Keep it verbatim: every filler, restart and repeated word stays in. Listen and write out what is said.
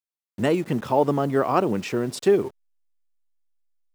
Now you can call them on your auto insurance too.